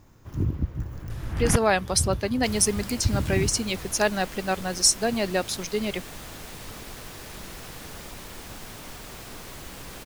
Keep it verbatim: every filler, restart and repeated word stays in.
Призываем посла Танина незамедлительно провести неофициальное пленарное заседание для обсуждения реформ.